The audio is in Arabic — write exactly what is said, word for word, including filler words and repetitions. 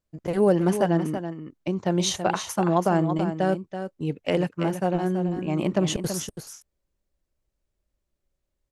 دول مثلا انت مش في احسن وضع ان انت يبقى لك مثلا، يعني انت مش